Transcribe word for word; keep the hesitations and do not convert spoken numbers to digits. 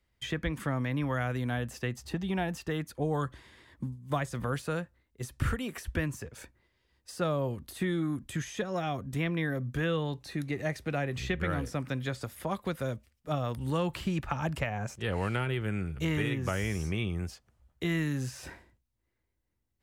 shipping from anywhere out of the United States to the United States or vice versa is pretty expensive. So to to shell out damn near a bill to get expedited shipping right. on something just to fuck with a uh, low key podcast. Yeah, we're not even is, big by any means. Is